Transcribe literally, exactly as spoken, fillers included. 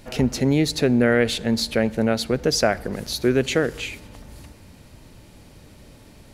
continues to nourish and strengthen us with the sacraments through the church.